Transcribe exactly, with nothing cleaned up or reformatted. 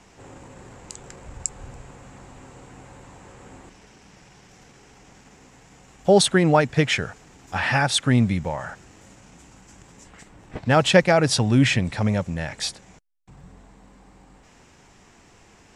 Whole screen white picture, a half-screen V-bar. Now check out its solution coming up next.